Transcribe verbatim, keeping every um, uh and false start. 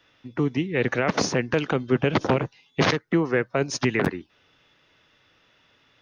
into the aircraft's central computer for effective weapons delivery.